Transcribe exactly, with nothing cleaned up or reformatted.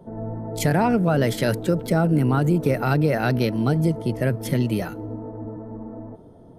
चराग वाला शख्स चुपचाप नमाजी के आगे आगे मस्जिद की तरफ चल दिया।